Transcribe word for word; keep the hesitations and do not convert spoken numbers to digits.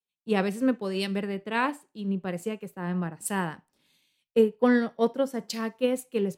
y a veces me podían ver detrás y ni parecía que estaba embarazada. Eh, con otros achaques que les